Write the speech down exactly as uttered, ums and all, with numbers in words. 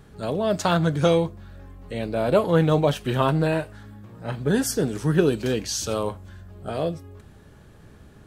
a long time ago, and uh, I don't really know much beyond that. Uh, but this thing's really big, so uh,